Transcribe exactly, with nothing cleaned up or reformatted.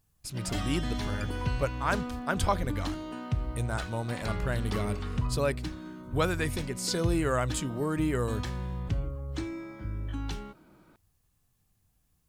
me to lead the prayer, but I'm I'm talking to God in that moment, and I'm praying to God. So like, whether they think it's silly or I'm too wordy or